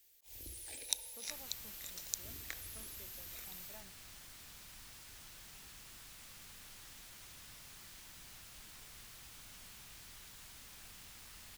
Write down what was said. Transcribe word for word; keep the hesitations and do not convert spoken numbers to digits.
Totes les construccions són fetes amb grans